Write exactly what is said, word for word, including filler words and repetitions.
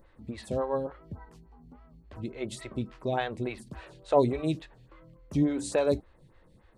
P server to the H T T P client list. So you need to select